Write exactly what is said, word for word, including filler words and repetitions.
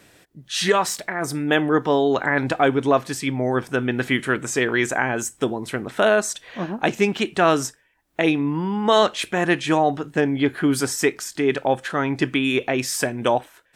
just as memorable, and I would love to see more of them in the future of the series as the ones from the first. Uh-huh. I think it does a much better job than Yakuza six did of trying to be a send-off